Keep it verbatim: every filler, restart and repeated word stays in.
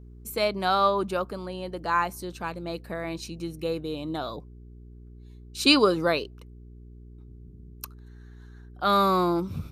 said no jokingly, and the guy still tried to make her, and she just gave it and no. She was raped. Um...